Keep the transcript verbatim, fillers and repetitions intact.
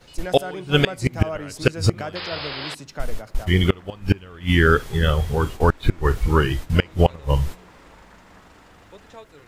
Always an amazing dinner. You're going to go to one dinner a year, you know, or, or two or three. Make one of them.